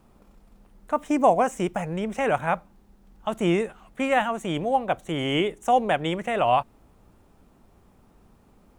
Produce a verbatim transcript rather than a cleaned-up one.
ก็พี่บอกว่าสีแผ่นนี้ไม่ใช่เหรอครับเอาสีพี่จะเอาสีม่วงกับสีส้มแบบนี้ไม่ใช่เหรอ